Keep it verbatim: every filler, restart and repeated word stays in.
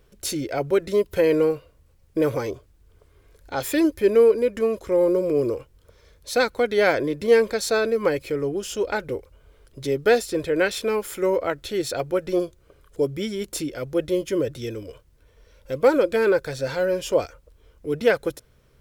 ti abɔdin pɛn no ne hwan. Afempinu ne dunkron no mu no, sa akɔdeɛ a ne din ankasa ne Michael Owusu Ado, gye Best International Flow Artist abɔdin wɔ B E T abɔdin dwumadie no mu. Ɛba no Ghana kasahare nso a, odi akot